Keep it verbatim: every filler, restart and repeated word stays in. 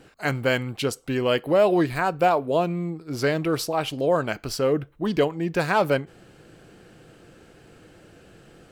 and then just be like, well, we had that one Xander slash Lauren episode. We don't need to have any.